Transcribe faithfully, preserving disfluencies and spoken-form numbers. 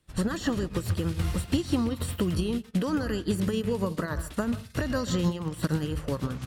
В нашем выпуске «Успехи мультстудии. Доноры из боевого братства. Продолжение мусорной реформы».